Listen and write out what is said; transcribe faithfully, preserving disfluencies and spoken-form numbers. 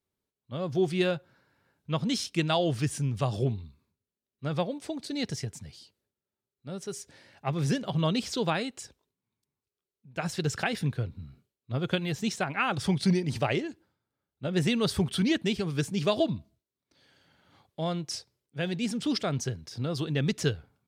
Ne, wo wir noch nicht genau wissen, warum. Ne, warum funktioniert das jetzt nicht? Ne, das ist, aber wir sind auch noch nicht so weit, dass wir das greifen könnten. Ne, wir können jetzt nicht sagen, ah, das funktioniert nicht, weil. Ne, wir sehen nur, es funktioniert nicht und wir wissen nicht, warum. Und wenn wir in diesem Zustand sind, ne, so in der Mitte,